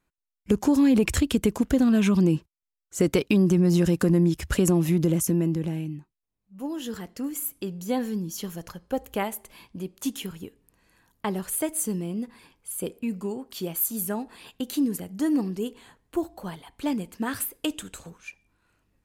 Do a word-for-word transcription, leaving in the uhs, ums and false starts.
Le courant électrique était coupé dans la journée. C'était une des mesures économiques prises en vue de la semaine de la haine. Bonjour à tous et bienvenue sur votre podcast des petits curieux. Alors cette semaine, c'est Hugo qui a six ans et qui nous a demandé pourquoi la planète Mars est toute rouge.